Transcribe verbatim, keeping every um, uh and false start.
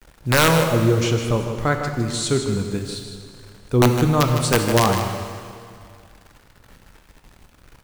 Now Alyosha felt practically certain of this, though he could not have said why.